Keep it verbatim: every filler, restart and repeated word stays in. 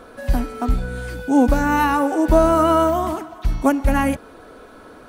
อุบาอุบลคนไกล